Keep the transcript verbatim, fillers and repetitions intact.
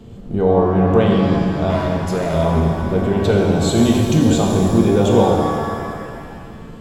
your, your brain and um, like your intelligence. So you need to do something with it as well.